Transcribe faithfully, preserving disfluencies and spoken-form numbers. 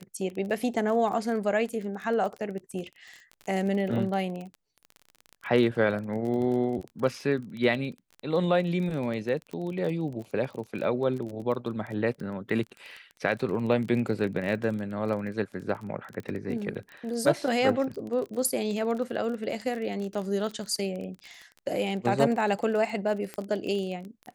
بكتير، بيبقى فيه تنوع اصلا فرايتي في المحل اكتر بكتير آه، من مم. الاونلاين يعني. حقيقي فعلا. وبس يعني الاونلاين ليه مميزات وليه عيوبه في الاخر وفي الاول. وبرضه المحلات زي ما قلت لك ساعات الاونلاين بينقذ البني ادم ان هو لو نزل في الزحمه والحاجات اللي زي مم. كده. بالظبط. بس وهي بس برضو ب- بص يعني هي برضو في الاول وفي الاخر يعني تفضيلات شخصية يعني يعني بالظبط. بتعتمد على كل واحد بقى بيفضل ايه يعني.